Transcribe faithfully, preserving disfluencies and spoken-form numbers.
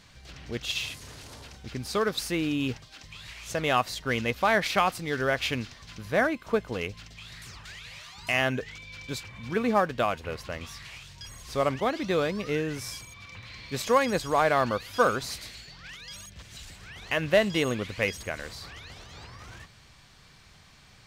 which we can sort of see semi-off screen. They fire shots in your direction very quickly, and just really hard to dodge those things. So what I'm going to be doing is destroying this ride armor first, and then dealing with the paste gunners.